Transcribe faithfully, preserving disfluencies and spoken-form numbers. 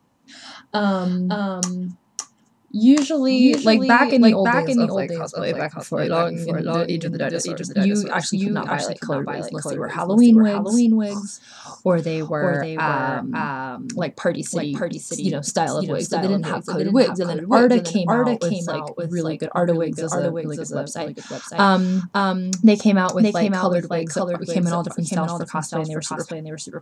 Um, um, usually, usually like back in like the old back days in the old like, days cosplay, back before long in, in the Age of the Dinosaurs, you actually could not buy like color wigs unless they were Halloween wigs, Halloween wigs, or they were, or they were um, um, like Party City, like Party City, you know, style of wigs. They didn't have colored wigs, and then Arda came out with like really good Arda wigs as a really good website. Um, um, they came out with like colored wigs, colored came in all different styles for cosplay, and they were super.